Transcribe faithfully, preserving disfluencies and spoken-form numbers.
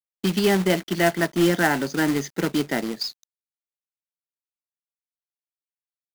vivían de alquilar la tierra a los grandes propietarios.